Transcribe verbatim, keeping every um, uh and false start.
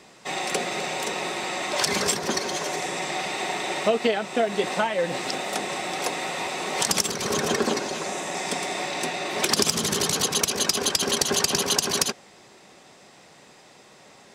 Okay, I'm starting to get tired.